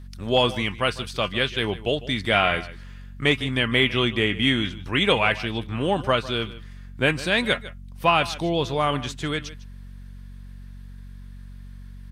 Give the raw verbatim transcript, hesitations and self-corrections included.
was the impressive stuff yesterday with both these guys making their major league debuts. Brito actually looked more impressive than Senga. Five scoreless, allowing just two hits.